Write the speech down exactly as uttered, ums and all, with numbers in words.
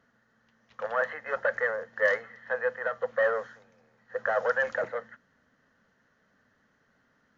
Como ese idiota que, que ahí salió tirando pedos y se cagó en el calzón.